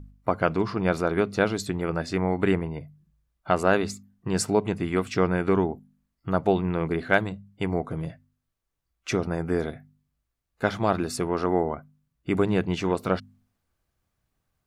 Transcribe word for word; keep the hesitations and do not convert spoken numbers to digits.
пока душу не разорвет тяжестью невыносимого бремени, а зависть не слопнет ее в черную дыру, наполненную грехами и муками. Черные дыры. Кошмар для всего живого, ибо нет ничего страшного.